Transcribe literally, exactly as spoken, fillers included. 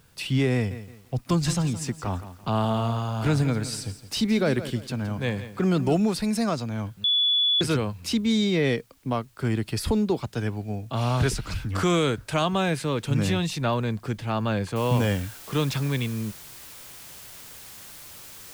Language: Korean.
뒤에 어떤 세상이 있을까 아 그런 생각을 했었어요. 티비가 이렇게 있잖아요. 네. 그러면 너무 생생하잖아요. 그래서 그렇죠. 티비에 막 그 이렇게 손도 갖다 대보고 아, 그랬었거든요. 그 드라마에서 전지현 네. 씨 나오는 그 드라마에서 네. 그런 장면인